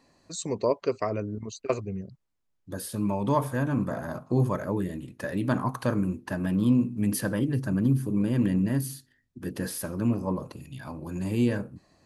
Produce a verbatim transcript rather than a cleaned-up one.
بس متوقف على المستخدم يعني. بس الموضوع فعلا بقى اوفر قوي، يعني تقريبا اكتر من ثمانين من سبعين ل ثمانين في المية من الناس بتستخدمه غلط، يعني او ان هي